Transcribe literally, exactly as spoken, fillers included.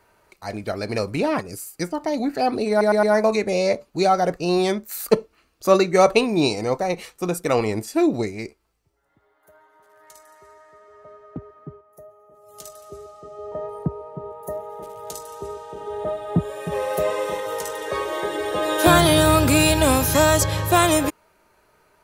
I need y'all to let me know. Be honest. It's okay. We family. Y'all ain't gonna get mad. We all got opinions. So leave your opinion, okay? So let's get on into it. Finally don't get no fuss. Finally